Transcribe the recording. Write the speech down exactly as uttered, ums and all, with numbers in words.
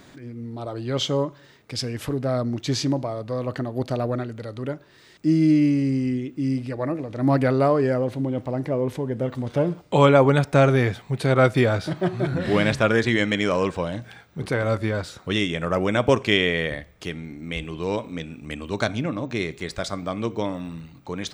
maravilloso, que se disfruta muchísimo para todos los que nos gusta la buena literatura. Y, y que bueno, que lo tenemos aquí al lado y es Adolfo Muñoz Palanca. Adolfo, ¿qué tal? ¿Cómo estás? Hola, buenas tardes. Muchas gracias. Buenas tardes y bienvenido, Adolfo, ¿eh? Muchas gracias. Oye, y enhorabuena porque que menudo, men, menudo camino, ¿no? Que, que estás andando con, con esto